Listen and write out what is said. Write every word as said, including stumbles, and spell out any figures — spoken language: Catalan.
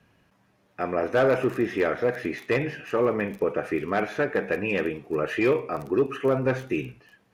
Amb les dades oficials existents, solament pot afirmar-se que tenia vinculació amb grups clandestins.